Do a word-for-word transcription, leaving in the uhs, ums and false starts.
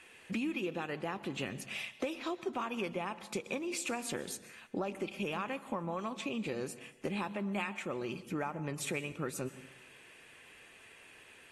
Beauty about adaptogens, they help the body adapt to any stressors, like the chaotic hormonal changes that happen naturally throughout a menstruating person.